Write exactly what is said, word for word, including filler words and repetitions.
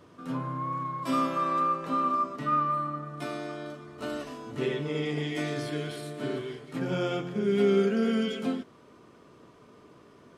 Deniz üstü köpürür.